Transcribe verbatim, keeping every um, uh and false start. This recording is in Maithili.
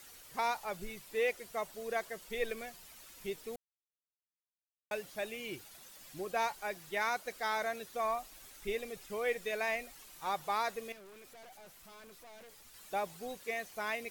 था अभिषेक कपूरक फिल्म फितूर छलीह मुदा अज्ञात कारणसँ फिल्म छोड़ि देलनि आ बादमे हुनकर स्थान पर तब्बूकेँ साइन